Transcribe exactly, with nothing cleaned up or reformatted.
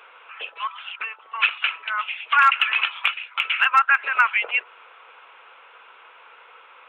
Leva descendo a avenida.